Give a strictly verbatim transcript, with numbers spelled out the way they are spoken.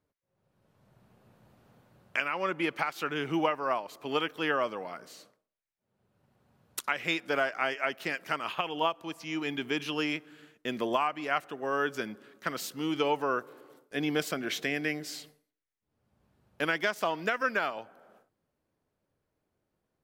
And I want to be a pastor to whoever else, politically or otherwise. I hate that I, I, I can't kind of huddle up with you individually in the lobby afterwards and kind of smooth over any misunderstandings. And I guess I'll never know